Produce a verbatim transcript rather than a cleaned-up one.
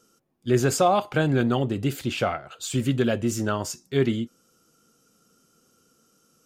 Les essarts prennent le nom des défricheurs, suivi de la désinence -erie.